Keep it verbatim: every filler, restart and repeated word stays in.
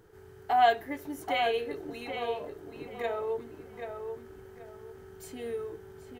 Uh, Christmas Day, uh, Christmas we, Day will, we will go, go, go to, to